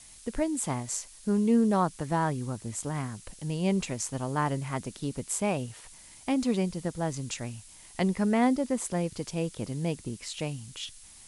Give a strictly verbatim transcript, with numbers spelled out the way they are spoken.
The princess, who knew not the value of this lamp and the interest that Aladdin had to keep it safe, entered into the pleasantry and commanded the slave to take it and make the exchange.